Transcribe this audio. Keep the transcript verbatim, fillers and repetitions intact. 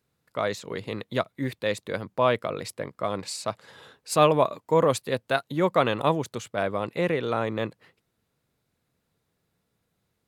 ratkaisuihin ja yhteistyöhön paikallisten kanssa. Salva korosti, että jokainen avustuspäivä on erilainen